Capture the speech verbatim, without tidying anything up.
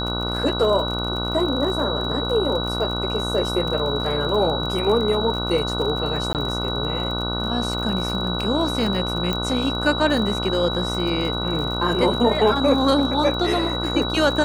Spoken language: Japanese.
ふと一体皆さんは何を使って決済してんだろうみたいなのを疑問に思ってちょっとお伺いしたんですけどね。確かにその行政のやつめっちゃ引っかかるんですけど、私、うん、あの絶対あの本当の目的は